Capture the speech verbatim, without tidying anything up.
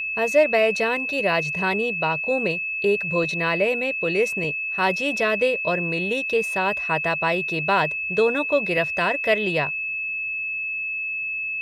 Azerbaijan की राजधानी Baku में एक भोजनालय में पुलिस ने हाजीजादे और मिल्ली के साथ हाथापाई के बाद दोनों को गिरफ्तार कर लिया।